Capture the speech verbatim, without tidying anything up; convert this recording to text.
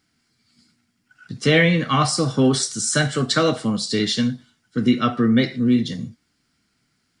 Batarian also hosts the central telephone station for the Upper Mitten region.